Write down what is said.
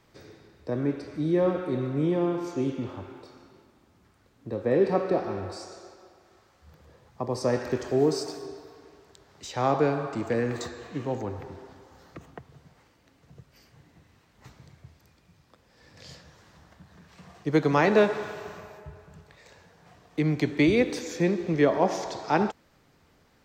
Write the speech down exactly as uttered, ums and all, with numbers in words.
damit ihr in mir Frieden habt. In der Welt habt ihr Angst, aber seid getrost, ich habe die Welt überwunden. Liebe Gemeinde, im Gebet finden wir oft Antworten